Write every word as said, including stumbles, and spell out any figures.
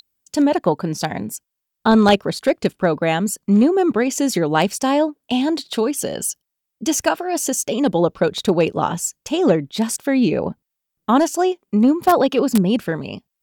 to medical concerns. Unlike restrictive programs, Noom embraces your lifestyle and choices. Discover a sustainable approach to weight loss, tailored just for you. Honestly, Noom felt like it was made for me.